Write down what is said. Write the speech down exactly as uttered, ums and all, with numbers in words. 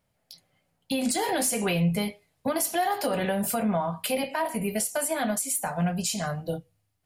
Il giorno seguente, un esploratore lo informò che i reparti di Vespasiano si stavano avvicinando.